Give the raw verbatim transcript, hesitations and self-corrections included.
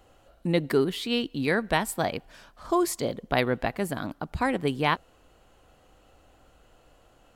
Negotiate Your Best Life, hosted by Rebecca Zung, a part of the Yap